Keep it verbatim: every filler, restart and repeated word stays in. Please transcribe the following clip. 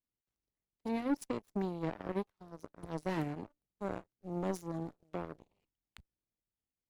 The United States media already calls Razan a Muslim Barbi.